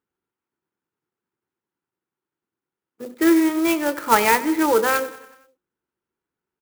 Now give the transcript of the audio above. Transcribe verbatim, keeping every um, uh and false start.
就是那个烤鸭，就是我当时